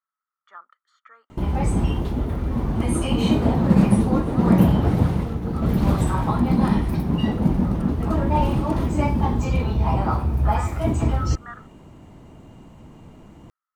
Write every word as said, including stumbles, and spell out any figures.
jumped straight. University. The station number is four forty. Doors are on your left. 코로나십구 확산 방지를 위하여 마스크 착용